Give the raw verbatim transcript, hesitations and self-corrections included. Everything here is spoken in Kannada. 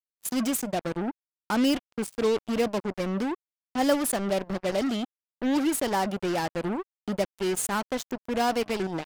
ಸೃಜಿಸಿದವರು ಅಮೀರ್ ಖುಸ್ರೋ ಇರಬಹುದೆಂದು ಹಲವು ಸಂದರ್ಭಗಳಲ್ಲಿ ಊಹಿಸಲಾಗಿದೆಯಾದರೂ ಇದಕ್ಕೆ ಸಾಕಷ್ಟು ಪುರಾವೆಗಳಿಲ್ಲ.